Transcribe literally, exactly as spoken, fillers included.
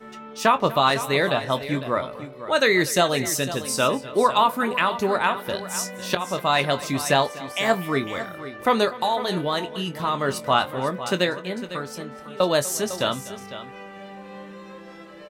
Shopify is there to help you grow. Whether you're selling scented soap or offering outdoor outfits, Shopify helps you sell everywhere. From their all-in-one e-commerce platform to their in-person P O S system,